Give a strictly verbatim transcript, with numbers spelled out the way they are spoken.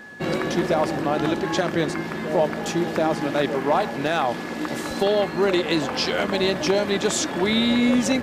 two thousand nine, the Olympic champions from two thousand eight. But right now, the form really is Germany, and Germany just squeezing